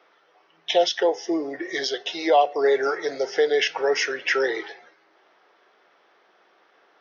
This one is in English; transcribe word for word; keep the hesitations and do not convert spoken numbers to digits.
Kesko Food is a key operator in the Finnish grocery trade.